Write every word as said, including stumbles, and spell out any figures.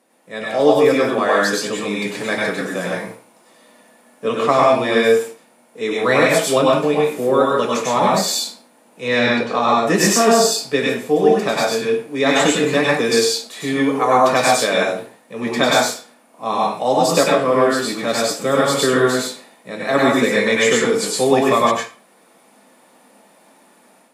and all of the other wires that you'll need to connect everything. It'll come with a RAMPS one point four electronics, and uh, this has been fully tested. We actually connect this to our test bed, and we test um, all the stepper motors, we test the thermistors, and everything, and make sure that it's fully functional.